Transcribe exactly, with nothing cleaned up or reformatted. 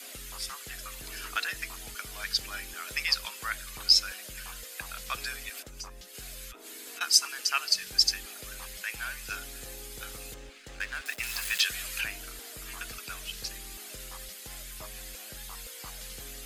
myself do them. I don't think Walker likes playing there. I think he's on record as saying, I'm doing it for the team. But that's the mentality of this team at the moment. They know that um, they know that individually on paper, look at the Belgian team.